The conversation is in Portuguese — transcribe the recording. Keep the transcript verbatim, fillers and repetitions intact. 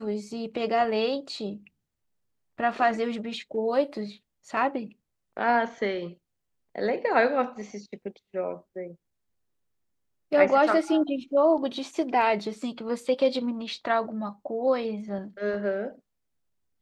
e pegar leite para fazer os biscoitos, sabe? Ah, sei. É legal, eu gosto desse tipo de jogos aí. Eu Aí você gosto fala, assim de jogo de cidade, assim, que você quer administrar alguma coisa. aham.